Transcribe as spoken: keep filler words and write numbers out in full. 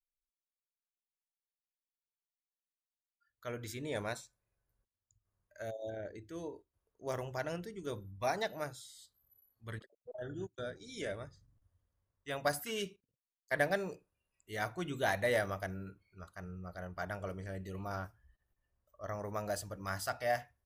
Kalau di sini ya Mas, eh, itu warung Padang itu juga banyak Mas. Berjualan juga, iya Mas. Yang pasti kadang kan ya aku juga ada ya makan makan makanan Padang kalau misalnya di rumah orang rumah nggak sempat masak ya.